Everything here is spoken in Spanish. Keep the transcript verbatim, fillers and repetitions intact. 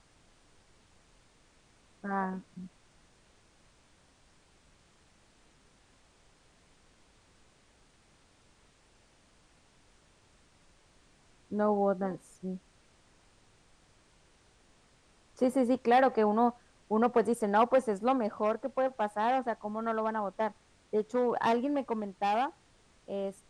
Ah, no votan, sí. Sí, sí, sí, claro que uno, uno pues dice, no, pues es lo mejor que puede pasar, o sea, ¿cómo no lo van a votar? De hecho, alguien me comentaba,